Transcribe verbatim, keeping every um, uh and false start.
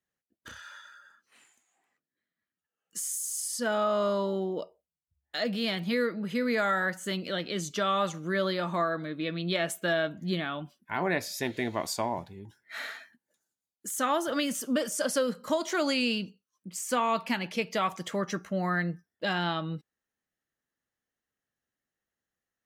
So again, here here we are saying, like, is Jaws really a horror movie? I mean, yes, the, you know. I would ask the same thing about Saw, dude. Saw's, I mean, but so, so culturally, Saw kind of kicked off the torture porn. Um,